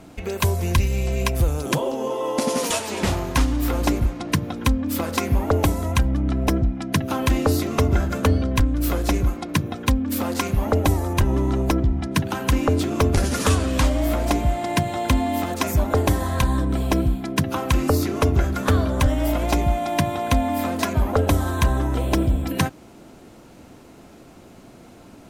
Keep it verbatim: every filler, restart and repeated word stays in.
Bevo believer. Oh, Fatima, Fatima, Fatima. I miss you, baby. Fatima, Fatima. I need you, baby. Fatima, Fatima. I miss you, baby. Fatima, Fatima.